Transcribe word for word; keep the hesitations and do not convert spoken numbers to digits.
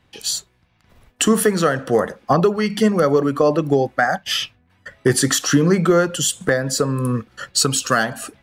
Two things are important. On the weekend, we have what we call the gold match. It's extremely good to spend some some strength